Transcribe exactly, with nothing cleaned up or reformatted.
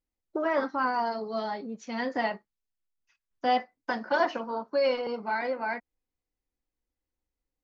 户外的话，我以前在在本科的时候会玩一玩